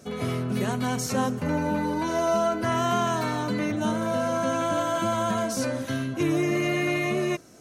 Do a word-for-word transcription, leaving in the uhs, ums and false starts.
για να σ' ακούω να μιλάς.